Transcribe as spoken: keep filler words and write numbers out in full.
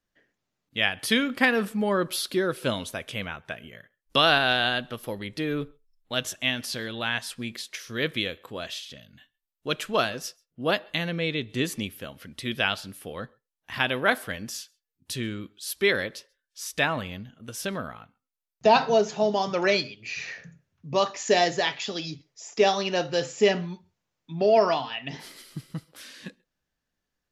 Yeah, two kind of more obscure films that came out that year. But before we do, let's answer last week's trivia question, which was, what animated Disney film from two thousand four had a reference to Spirit, Stallion of the Cimarron? That was Home on the Range. Buck says, actually, Stallion of the Sim Moron.